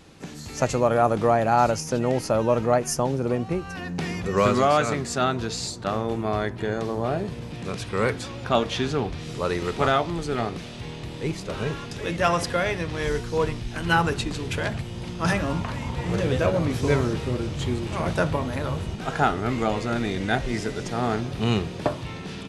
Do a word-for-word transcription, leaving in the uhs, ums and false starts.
Such a lot of other great artists and also a lot of great songs that have been picked. The Rising, the Rising Sun. Sun just stole my girl away. That's correct. Cold Chisel. Bloody Ripper. What album was it on? East, I think. We're Dallas Green and we're recording another Chisel track. Oh, hang on. We've never done one before. Never recorded a Chisel track. Oh, don't bite my head off. I can't remember. I was only in nappies at the time. Mm.